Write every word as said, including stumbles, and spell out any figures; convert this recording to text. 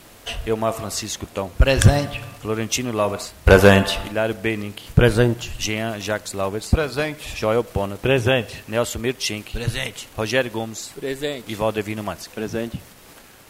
Elmar Francisco Tom. Presente. Florentino Laubers. Presente. Hilário Benink. Presente. Jean Jacques Laubers. Presente. Joel Pona. Presente. Nelson Mirtink. Presente. Rogério Gomes. Presente. E Valdevino Matos. Presente.